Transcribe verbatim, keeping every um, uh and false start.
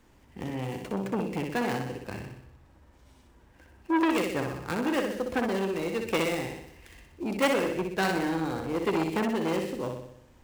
에, 통풍 될까요? 안 될까요? 힘들겠죠? 안 그래도 습한 여름에 이렇게 이대로 있다면 얘들이 견뎌낼 수가